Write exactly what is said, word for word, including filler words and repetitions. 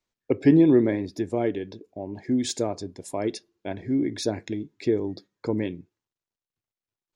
Opinion remains divided on who started the fight and who exactly killed Comyn.